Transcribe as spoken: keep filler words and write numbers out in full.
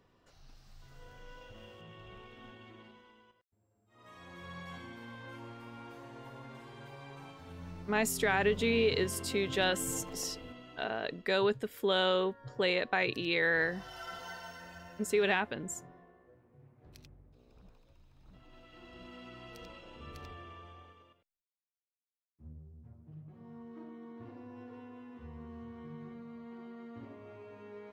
My strategy is to just uh, go with the flow, play it by ear, and see what happens.